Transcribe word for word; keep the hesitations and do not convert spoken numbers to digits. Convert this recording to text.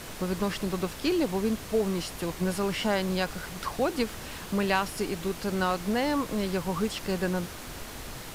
по відношенню до довкілля, бо він повністю не залишає ніяких відходів. Меляси йдуть на одне, його гичка йде на